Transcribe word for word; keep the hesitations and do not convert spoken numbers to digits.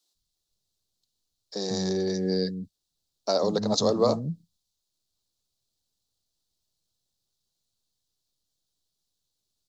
إيه، مم. اقول لك انا سؤال بقى. مم.